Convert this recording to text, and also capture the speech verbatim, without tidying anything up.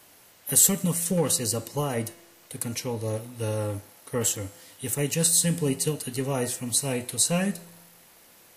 a certain force is applied to control the, the cursor. If I just simply tilt the device from side to side,